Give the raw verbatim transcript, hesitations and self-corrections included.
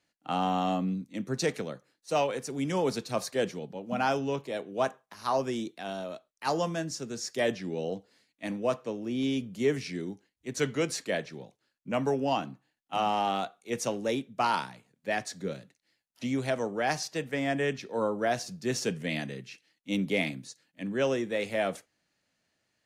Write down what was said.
um, in particular. So it's we knew it was a tough schedule, but when I look at what how the uh, elements of the schedule and what the league gives you, it's a good schedule. Number one, uh, it's a late bye. That's good. Do you have a rest advantage or a rest disadvantage in games? And really, they have